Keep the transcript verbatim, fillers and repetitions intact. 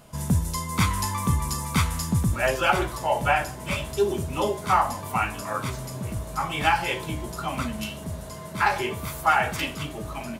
As I recall back then, it was no problem finding artists. I mean, I had people coming to me. I had five, ten people coming to me